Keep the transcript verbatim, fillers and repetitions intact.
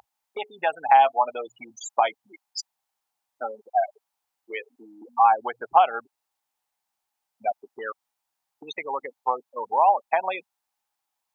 if he doesn't have one of those huge spike weeks with the eye with the putter. That's the care. Just take a look at approach overall. At Henley,